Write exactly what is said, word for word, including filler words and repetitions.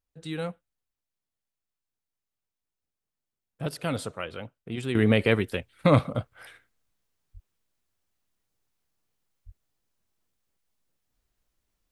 Do you know? That's kind of surprising. They usually remake everything.